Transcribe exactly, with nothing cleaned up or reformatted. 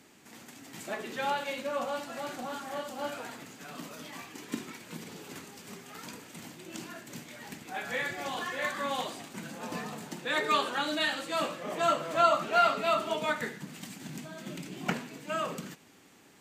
Back to jogging. Go, hustle, hustle, hustle, hustle, hustle. All right, bear crawls, bear crawls. Bear crawls around the mat. Let's go. Let's go, go, go, go. Full marker.